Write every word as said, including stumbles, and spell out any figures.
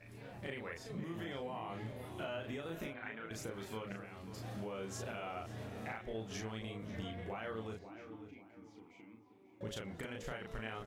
Anyways, moving along, uh, the other thing I noticed that was floating around was uh, Apple joining the wireless consortium, which I'm going to try to pronounce